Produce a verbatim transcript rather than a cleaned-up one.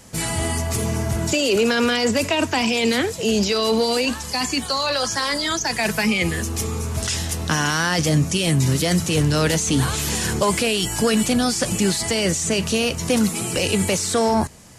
Sí, mi mamá es de Cartagena y yo voy casi todos los años a Cartagena. Ah, ya entiendo, ya entiendo, ahora sí. Ok, cuéntenos de usted. Sé que te empezó